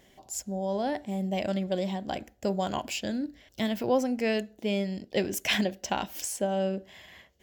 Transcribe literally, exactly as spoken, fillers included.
smaller and they only really had like the one option, and if it wasn't good then it was kind of tough. So